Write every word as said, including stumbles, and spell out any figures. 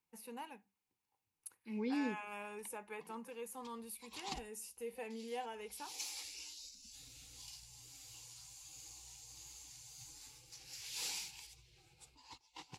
nationale. Oui. Euh, ça peut être intéressant d'en discuter euh, si tu es familière avec ça.